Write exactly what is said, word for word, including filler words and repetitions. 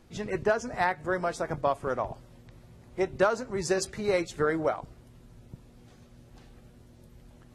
It doesn't act very much like a buffer at all. It doesn't resist pH very well.